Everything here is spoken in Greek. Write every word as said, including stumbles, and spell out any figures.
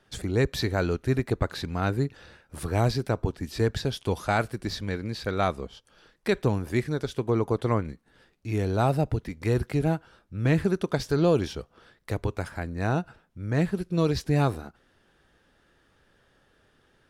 Σφιλέ, ψιγαλωτήρι και παξιμάδι βγάζετε από τη τσέπη σας το χάρτη της σημερινής Ελλάδος και τον δείχνετε στον Κολοκοτρώνη. Η Ελλάδα από την Κέρκυρα μέχρι το Καστελόριζο και από τα Χανιά μέχρι την Ορεστιάδα.